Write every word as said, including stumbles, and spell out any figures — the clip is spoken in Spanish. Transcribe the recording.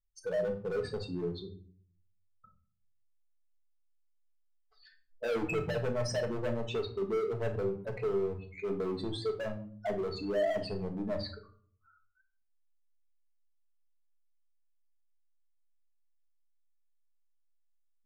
extraer presas y eso. Hey, ¿qué pasa más tarde esa noche después de esa pregunta que, que le hizo usted tan agresiva al señor Linasco?